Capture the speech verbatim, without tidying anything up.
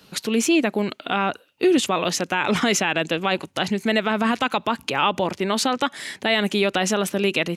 tuli siitä, kun äh, Yhdysvalloissa tämä lainsäädäntö vaikuttaisi nyt menee vähän, vähän takapakkia abortin osalta, tai ainakin jotain sellaista liikehdintää